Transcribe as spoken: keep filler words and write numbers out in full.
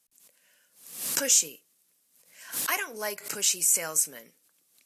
Pushy. I don't like pushy salesmen.